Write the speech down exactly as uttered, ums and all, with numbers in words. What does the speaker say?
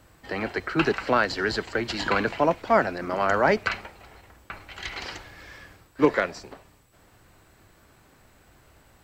If the crew that flies her is afraid she's going to fall apart on them, am I right? Look, Anderson.